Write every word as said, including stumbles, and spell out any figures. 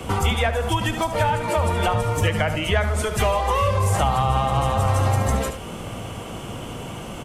Il y a de tout, du Coca-Cola, des Cadillacs, ce corps, ça.